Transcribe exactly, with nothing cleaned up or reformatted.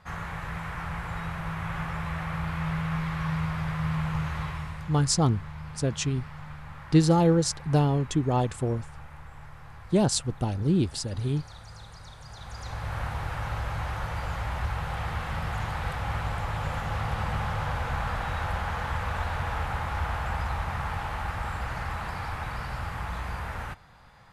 "My son," said she, "desirest thou to ride forth?" "Yes, with thy leave," said he.